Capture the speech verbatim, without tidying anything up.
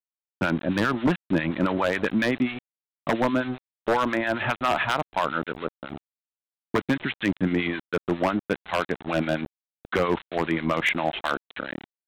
and they're listening in a way that maybe a woman or a man has not had a partner that listens. What's interesting to me is that the ones that target women go for the emotional heartstrings.